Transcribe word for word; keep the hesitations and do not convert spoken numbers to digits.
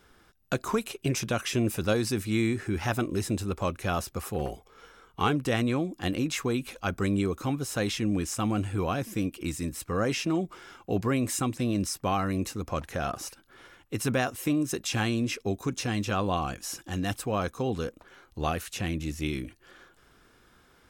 A quick introduction for those of you who haven't listened to the podcast before. I'm Daniel, and each week I bring you a conversation with someone who I think is inspirational or brings something inspiring to the podcast. It's about things that change or could change our lives, and that's why I called it Life Changes You.